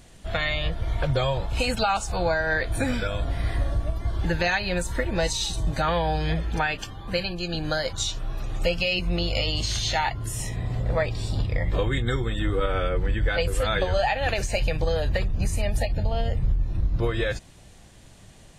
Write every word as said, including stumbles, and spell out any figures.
Thing. I don't. He's lost for words. I don't. The Valium is pretty much gone. Like, they didn't give me much. They gave me a shot right here. Oh, we knew when you uh when you got they the took Valium. Blood. I didn't know they was taking blood. They, you see them take the blood? Well, yes.